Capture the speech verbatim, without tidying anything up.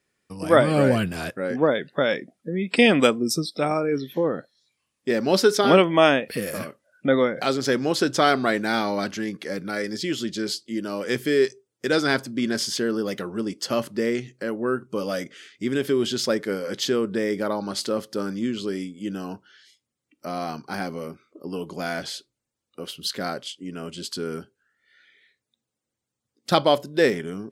Like, right, oh, right, why not? Right, right, right. I mean, you can let loose. That's what the holidays are for. Yeah, most of the time. One of my. Yeah. Uh, no, go ahead. I was gonna say most of the time right now I drink at night, and it's usually just you know if it it doesn't have to be necessarily like a really tough day at work, but like even if it was just like a, a chill day, got all my stuff done. Usually, you know, um, I have a, a little glass of some scotch, you know, just to top off the day, dude.